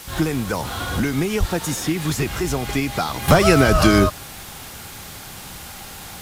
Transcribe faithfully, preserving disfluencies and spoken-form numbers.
Pleine dents, le meilleur pâtissier vous est présenté par Vaiana deux.